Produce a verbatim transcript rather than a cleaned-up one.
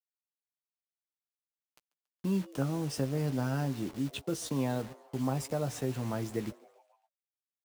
Então, isso é verdade. E tipo assim, ela por mais que elas sejam mais delicadas